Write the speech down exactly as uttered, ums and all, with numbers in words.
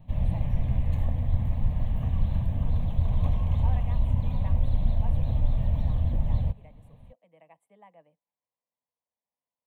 Della Gavetta.